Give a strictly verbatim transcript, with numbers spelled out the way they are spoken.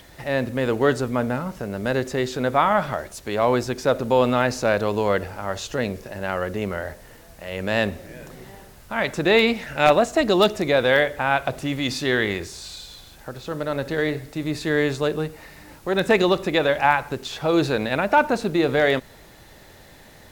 And may the words of my mouth and the meditation of our hearts be always acceptable in thy sight, O Lord, our strength and our Redeemer. Amen. Amen. All right, today, uh, let's take a look together at a T V series. Heard a sermon on a T V series lately? We're going to take a look together at The Chosen. And I thought this would be a very